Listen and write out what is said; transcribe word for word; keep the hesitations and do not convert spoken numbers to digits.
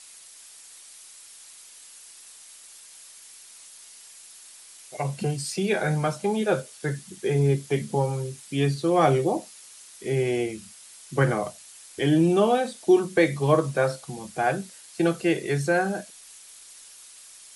Ok, sí, además que mira, te, eh, te confieso algo. eh, bueno, él no es culpe gordas como tal, sino que esa